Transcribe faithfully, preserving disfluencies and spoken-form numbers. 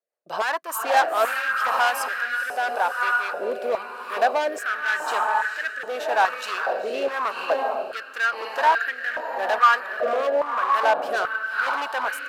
भारतस्य आङ्ग्लेभ्यः स्वतन्त्रताप्राप्तेः ऊर्ध्वं गढवालसाम्राज्यम् उत्तरप्रदेशराज्ये विलीनमभवत्, यत्र उत्तराखण्डं गढवाल कुमावोन् मण्डलाभ्यां निर्मितमस्ति।